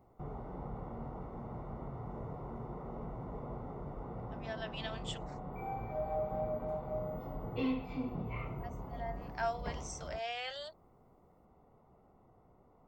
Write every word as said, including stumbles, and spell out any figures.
طب يلا بينا ونشوف. مثلا أول سؤال،